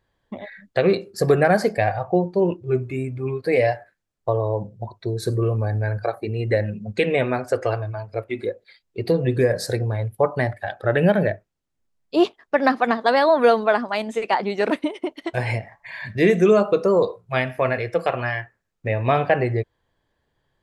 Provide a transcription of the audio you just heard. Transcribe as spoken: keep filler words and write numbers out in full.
Mm-mm. Tapi sebenarnya sih Kak, aku tuh lebih dulu tuh ya, kalau waktu sebelum main Minecraft ini dan mungkin memang setelah main Minecraft juga, itu juga sering main Fortnite Kak. Pernah dengar nggak? Ih, pernah pernah, tapi aku belum pernah main sih Kak, jujur. Ah, ya. Jadi dulu aku tuh main Fortnite itu karena memang kan dijaga.